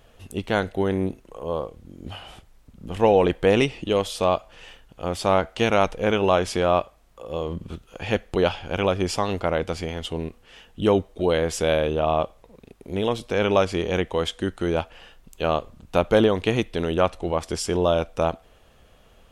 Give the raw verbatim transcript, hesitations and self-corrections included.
ikään kuin äh, roolipeli, jossa äh, sä keräät erilaisia äh, heppuja, erilaisia sankareita siihen sun joukkueeseen ja niillä on sitten erilaisia erikoiskykyjä ja tämä peli on kehittynyt jatkuvasti sillä, että